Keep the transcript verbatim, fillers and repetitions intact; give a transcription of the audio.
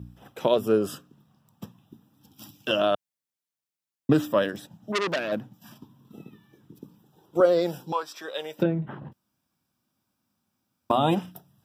causes uh, misfires. Really bad. Rain, moisture, anything. Mine